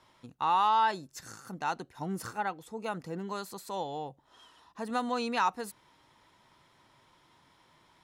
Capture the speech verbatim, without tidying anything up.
아, 참 나도 병사라고 소개하면 되는 거였었어. 하지만 뭐 이미 앞에서